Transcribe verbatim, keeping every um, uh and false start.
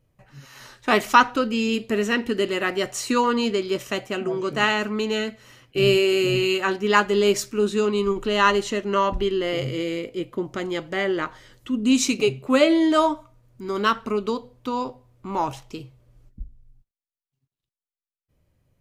Cioè il fatto di, per esempio, delle radiazioni, degli effetti a lungo termine, e al di là delle esplosioni nucleari, Chernobyl e, e compagnia bella, tu dici che quello non ha prodotto morti?